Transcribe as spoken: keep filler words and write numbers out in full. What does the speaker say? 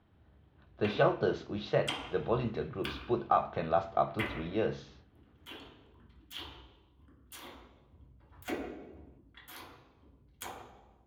The shelters which set the volunteer groups put up can last up to three years.